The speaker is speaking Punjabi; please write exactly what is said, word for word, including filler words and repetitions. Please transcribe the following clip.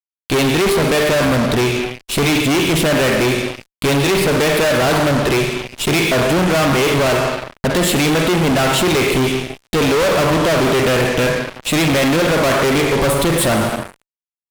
ਕੇਂਦਰੀ ਸੱਭਿਆਚਾਰ ਮੰਤਰੀ ਸ਼੍ਰੀ ਜੀ ਕਿਸ਼ਨ ਰੈੱਡੀ, ਕੇਂਦਰੀ ਸੱਭਿਆਚਾਰ ਰਾਜ ਮੰਤਰੀ ਸ਼੍ਰੀ ਅਰਜੁਨ ਰਾਮ ਮੇਘਵਾਲ ਅਤੇ ਸ਼੍ਰੀਮਤੀ ਮੀਨਾਕਸ਼ੀ ਲੇਖੀ ਤੇ ਲੋਅਰ ਆਬੂ ਧਾਬੀ ਦੇ ਡਾਇਰੈਕਟਰ ਸ਼੍ਰੀ ਮੈਨੂਅਲ ਰਬਾਟੇ ਵੀ ਉਪਸਥਿਤ ਸਨ।